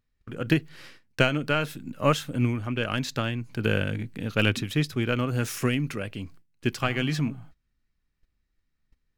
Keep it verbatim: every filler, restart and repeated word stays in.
Og det, der er, no, der er også nu, ham der Einstein, det der relativitetsteori, der er noget, der hedder frame dragging. Det trækker ligesom